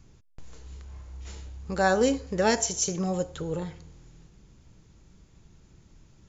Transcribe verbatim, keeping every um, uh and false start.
голы двадцать седьмого тура